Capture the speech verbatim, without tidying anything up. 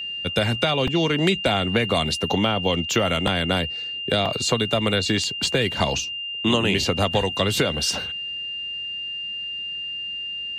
Että eihän täällä on juuri mitään vegaanista, kun mä voin syödä näin ja näin. Ja se oli tämmöinen siis steakhouse, no niin. missä tämä porukka oli syömässä.